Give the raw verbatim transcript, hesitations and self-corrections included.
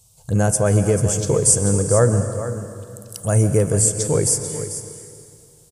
And that's why he gave us choice. And in the garden, why he gave us choice